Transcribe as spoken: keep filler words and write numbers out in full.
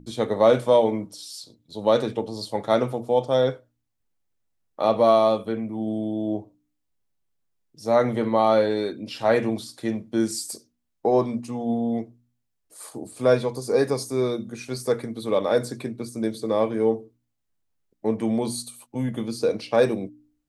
sicher Gewalt war und so weiter. Ich glaube, das ist von keinem von Vorteil. Aber wenn du, sagen wir mal, ein Scheidungskind bist und du f- vielleicht auch das älteste Geschwisterkind bist oder ein Einzelkind bist in dem Szenario und du musst früh gewisse Entscheidungen